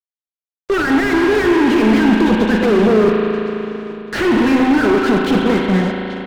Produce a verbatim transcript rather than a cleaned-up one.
ก่อนหน้านี้ยังเห็นทำตัวปกติอยู่ข้าไม่รู้หรอกว่าเขาคิดแบบนั้น